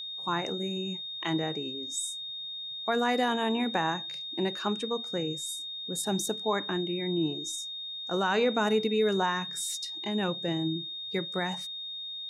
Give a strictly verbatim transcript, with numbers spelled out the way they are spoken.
quietly and at ease. Or lie down on your back in a comfortable place with some support under your knees. Allow your body to be relaxed and open, your breath